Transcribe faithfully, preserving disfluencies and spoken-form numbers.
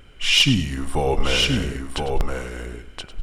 She vomit. She vomit.